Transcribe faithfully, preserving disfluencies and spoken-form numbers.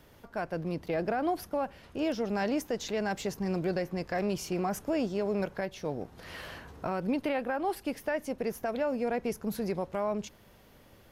Адвоката Дмитрия Грановского и журналиста, члена Общественной наблюдательной комиссии Москвы Еву Меркачеву. Дмитрий Грановский, кстати, представлял в Европейском суде по правам человека